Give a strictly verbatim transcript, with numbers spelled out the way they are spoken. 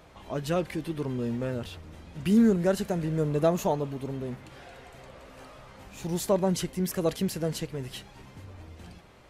Acayip kötü durumdayım beyler. Bilmiyorum, gerçekten bilmiyorum neden şu anda bu durumdayım. Şu Ruslardan çektiğimiz kadar kimseden çekmedik.